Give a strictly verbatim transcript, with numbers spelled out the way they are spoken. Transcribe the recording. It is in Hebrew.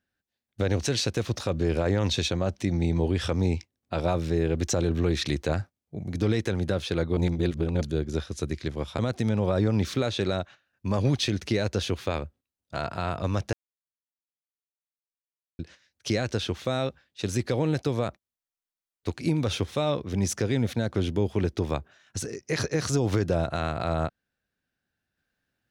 ואני רוצה לשתף אותך ברעיון ששמעתי ממורי חמי, הרב רבי בצלאל בלוי שליטה, הוא מגדולי תלמידיו של הגאון מבעלז ברנדברג, זכר צדיק לברכה. שמעתי ממנו רעיון נפלא של המהות של תקיעת השופר. המטרה תקיעת השופר של זיכרון לטובה. תוקעים בשופר ונזכרים לפני הקדוש ברוך הוא לטובה. אז איך, איך זה עובד?